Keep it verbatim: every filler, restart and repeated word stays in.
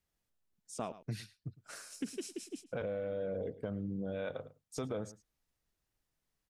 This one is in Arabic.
صعب. آه كان آه، تصدق